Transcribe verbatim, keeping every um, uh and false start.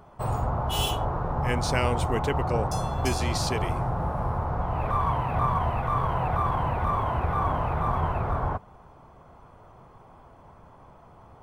and sounds from a typical busy city.